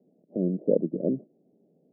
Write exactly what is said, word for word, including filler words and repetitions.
Haynes said again.